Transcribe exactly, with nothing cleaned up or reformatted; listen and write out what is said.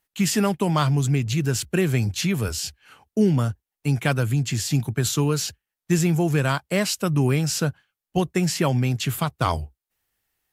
que, se não tomarmos medidas preventivas, uma em cada vinte e cinco pessoas desenvolverá esta doença potencialmente fatal.